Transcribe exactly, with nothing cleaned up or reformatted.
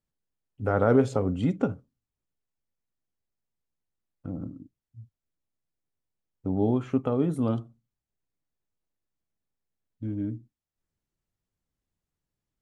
Da Arábia Saudita? Ah, eu vou chutar o Islã. Uhum.